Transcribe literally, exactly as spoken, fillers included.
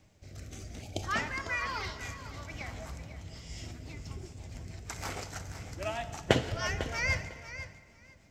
Good eye.